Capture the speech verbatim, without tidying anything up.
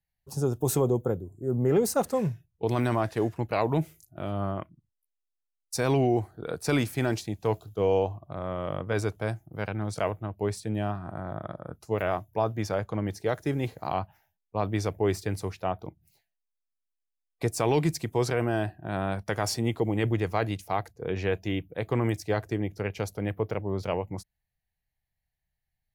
sa posúvať dopredu. Milujú sa v tom? Podľa mňa máte úplnú pravdu. Uh, celú, celý finančný tok do uh, vé zet pé, verejného zdravotného poistenia, uh, tvoria platby za ekonomicky aktívnych a platby za poistencov štátu. Keď sa logicky pozrieme, uh, tak asi nikomu nebude vadiť fakt, že tí ekonomicky aktívni, ktorí často nepotrebujú zdravotnú